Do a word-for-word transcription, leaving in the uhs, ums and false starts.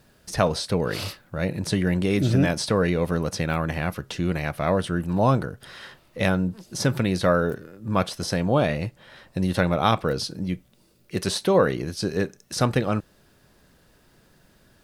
tell a story, right? And so you're engaged mm-hmm. in that story over, let's say, an hour and a half or two and a half hours or even longer. And symphonies are much the same way. And you're talking about operas. You, it's a story. It's a, it, something un-